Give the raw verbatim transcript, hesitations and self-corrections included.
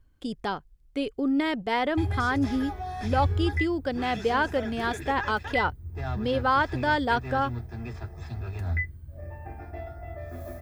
कीता ते उ'न्नै बैरम खान गी लौह्की धीऊ कन्नै ब्याह् करने आस्तै आखेआ। मेवात दा लाका